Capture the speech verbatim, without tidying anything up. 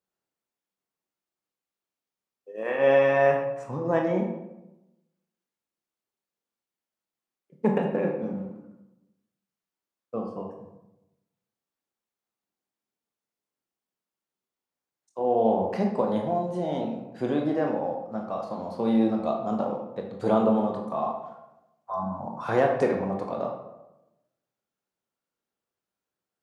ええ、そんなに？うん。そうそうそう。そう、結構日本人、古着でも、なんかその、そういうなんか、なんだろう、えっと、ブランド物とか、あの、流行ってるものとかだ